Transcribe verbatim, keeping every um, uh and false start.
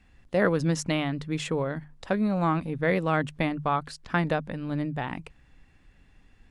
There was Miss Nan, to be sure, tugging along a very large bandbox tied up in linen bag.